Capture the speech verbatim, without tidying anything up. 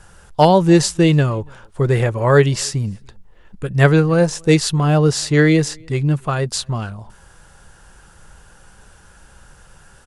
All this they know, for they have already seen it. But nevertheless they smile a serious, dignified smile.